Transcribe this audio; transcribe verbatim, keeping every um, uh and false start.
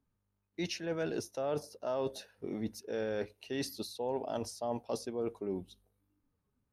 Each level starts out with a case to solve and some possible clues.